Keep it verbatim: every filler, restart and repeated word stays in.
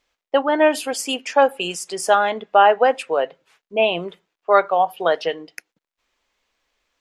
The winners receive trophies designed by Wedgwood, named for a golf legend.